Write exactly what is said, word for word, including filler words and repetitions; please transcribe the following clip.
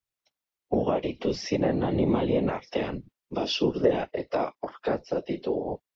Ugaritu ziren animalien artean basurdea eta orkatza ditugu.